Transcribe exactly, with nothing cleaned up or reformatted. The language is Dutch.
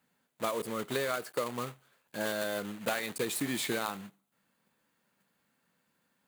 bij orthomoleculair uitgekomen. Um, daarin twee studies gedaan.